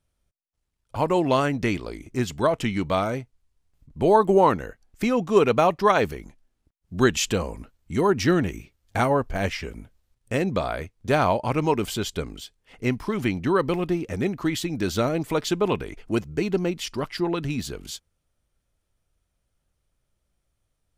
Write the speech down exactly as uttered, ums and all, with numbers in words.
AutoLine Daily is brought to you by BorgWarner. Feel good about driving. Bridgestone. Your journey, our passion. And by Dow Automotive Systems, improving durability and increasing design flexibility with Betamate structural adhesives.